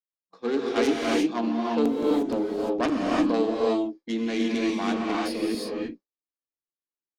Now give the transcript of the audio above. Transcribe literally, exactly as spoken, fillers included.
佢喺暗溝嗰度揾唔到便利店買汽水。